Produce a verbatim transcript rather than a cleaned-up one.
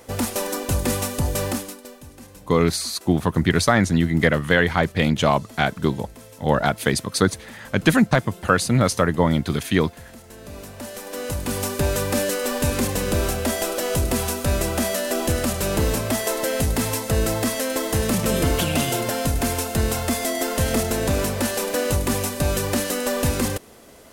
Go to school for computer science and you can get a very high-paying job at Google or at Facebook. So it's a different type of person that started going into the field.